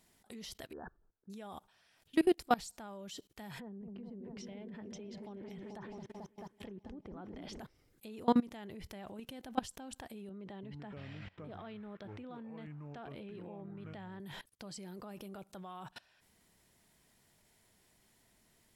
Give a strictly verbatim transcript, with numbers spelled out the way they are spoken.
ystäviä. Ja lyhyt vastaus tähän kysymykseen hän siis on, että riippuu tilanteesta. Ei ole mitään yhtä ja oikeaa vastausta, ei ole mitään yhtä ja ainoata tilannetta, ei ole mitään tosiaan kaiken kattavaa